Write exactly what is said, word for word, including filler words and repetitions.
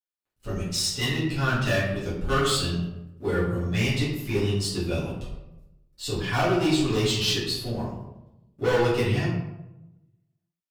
from extended contact with a person where romantic feelings develop. So how do these relationships form? Well, look at him.